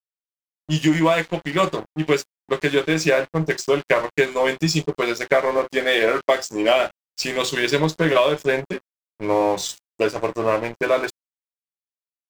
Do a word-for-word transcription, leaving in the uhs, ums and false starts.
y yo iba de copiloto. Y pues lo que yo te decía del contexto del carro, que es noventa y cinco, pues ese carro no tiene airbags ni nada. Si nos hubiésemos pegado de frente, nos desafortunadamente la lesión